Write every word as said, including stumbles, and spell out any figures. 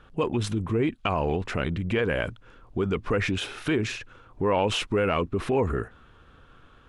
What was the great owl trying to get at when the precious fish were all spread out before her?